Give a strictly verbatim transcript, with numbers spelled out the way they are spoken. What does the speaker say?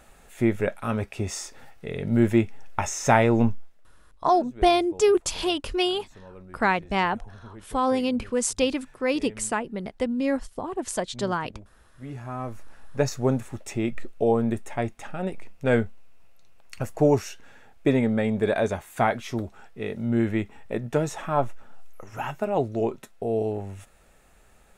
favourite Amicus uh, movie, Asylum. Oh, Ben, do take me, cried Bab, falling into a state of great excitement at the mere thought of such delight. We have this wonderful take on the Titanic. Now, of course, bearing in mind that it is a factual uh, movie, it does have rather a lot of